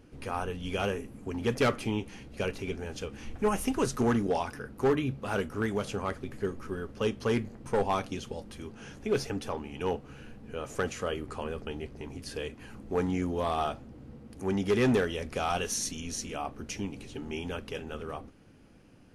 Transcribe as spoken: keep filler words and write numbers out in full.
Gotta, you gotta, when you get the opportunity, you gotta take advantage of. You know, I think it was Gordy Walker. Gordy had a great Western Hockey League career, played played pro hockey as well too. I think it was him telling me, you know, uh, French Fry, he would call me, that was my nickname. He'd say, when you uh, when you get in there, you gotta seize the opportunity because you may not get another opportunity.